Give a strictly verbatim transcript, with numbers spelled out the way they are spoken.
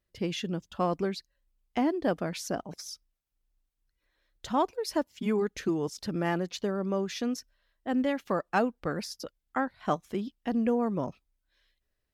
expectation of toddlers and of ourselves. Toddlers have fewer tools to manage their emotions, and therefore outbursts are healthy and normal.